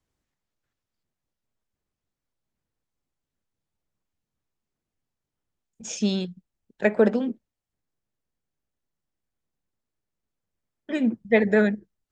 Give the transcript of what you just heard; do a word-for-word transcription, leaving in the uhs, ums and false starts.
Sí, recuerdo un, perdón.